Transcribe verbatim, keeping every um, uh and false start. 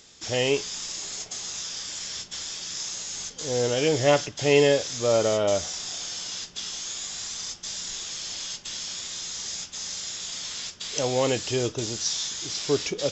paint. And I didn't have to paint it, but uh, I wanted to because it's it's for a